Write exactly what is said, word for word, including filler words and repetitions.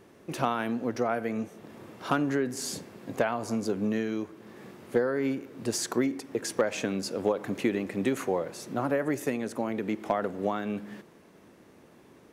Time we're driving hundreds and thousands of new, very discrete expressions of what computing can do for us. Not everything is going to be part of one